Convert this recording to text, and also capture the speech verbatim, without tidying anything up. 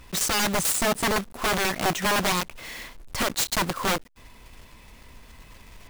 saw the sensitive quiver and drawback touch to the quick.